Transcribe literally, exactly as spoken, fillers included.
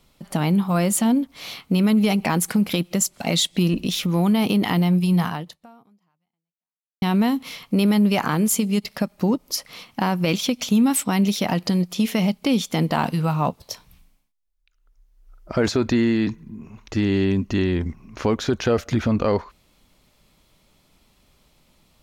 Parteien nehmen wir ein ganz konkretes Beispiel. Ich wohne in einem Wiener Altbau. Nehmen wir an, sie wird kaputt. Äh, welche klimafreundliche Alternative hätte ich denn da überhaupt? Also die, die, die volkswirtschaftlich und auch